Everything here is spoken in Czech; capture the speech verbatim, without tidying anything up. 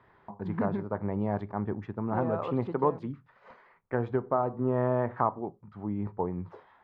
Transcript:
říká, že to tak není a říkám, že už je to mnohem jo, lepší, určitě. Než to bylo dřív. Každopádně chápu tvůj point.